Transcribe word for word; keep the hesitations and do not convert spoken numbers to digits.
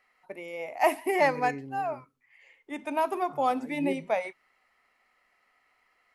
अरे अरे अंग्रेज मतलब, मूवी। इतना तो मैं पहुंच हाँ भी नहीं ये, पाई।